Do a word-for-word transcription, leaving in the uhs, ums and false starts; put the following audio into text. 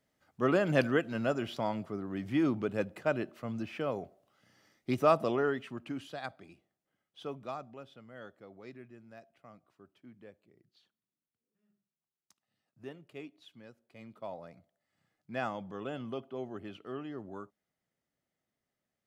Berlin had written another song for the review, but had cut it from the show. He thought the lyrics were too sappy, so God Bless America waited in that trunk for two decades. Then Kate Smith came calling. Now Berlin looked over his earlier work